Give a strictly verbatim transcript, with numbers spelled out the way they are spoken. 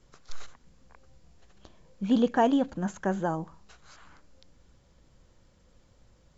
великолепно сказал